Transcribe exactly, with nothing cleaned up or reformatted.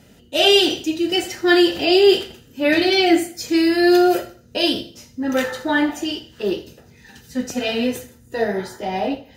Eight. Did you guess twenty-eight? Here it is. Two, eight. Number twenty-eight. So today is Thursday.